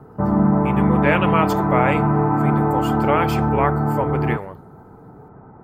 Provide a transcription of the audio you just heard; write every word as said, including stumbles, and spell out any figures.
Yn de moderne maatskippij fynt in konsintraasje plak fan bedriuwen.